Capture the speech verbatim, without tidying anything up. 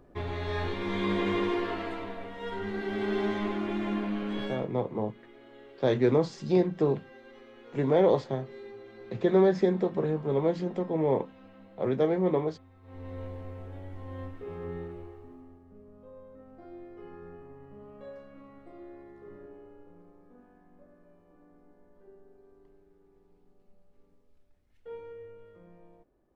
O sea, no, no. O sea, yo no siento, primero, o sea, es que no me siento, por ejemplo, no me siento como, ahorita mismo no me siento.